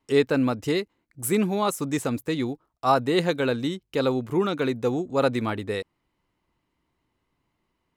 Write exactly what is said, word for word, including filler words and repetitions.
ಏತನ್ಮಧ್ಯೆ, ಕ್ಸಿನ್ಹುವಾ ಸುದ್ದಿಸಂಸ್ಥೆಯು ಆ ದೇಹಗಳಲ್ಲಿ ಕೆಲವು ಭ್ರೂಣಗಳಿದ್ದವು ವರದಿ ಮಾಡಿದೆ.